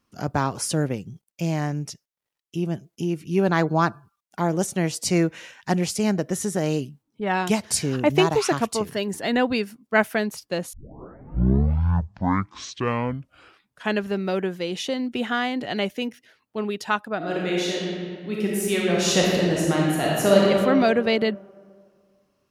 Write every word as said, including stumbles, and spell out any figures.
about serving. And even Eve, you and I want our listeners to understand that this is a yeah. get to. I think not there's a, a couple to. of things. I know we've referenced this breaks down kind of the motivation behind. And I think when we talk about motivation, we can see a real shift in this mindset. So like if we're motivated